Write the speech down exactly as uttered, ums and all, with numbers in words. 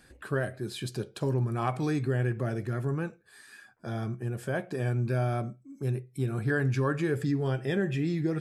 Correct. It's just a total monopoly granted by the government, um, in effect. And, um, in, you know, here in Georgia, if you want energy, you go to